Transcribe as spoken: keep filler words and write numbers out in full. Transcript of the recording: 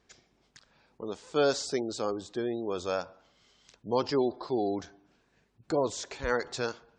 one of the first things I was doing was a module called God's Character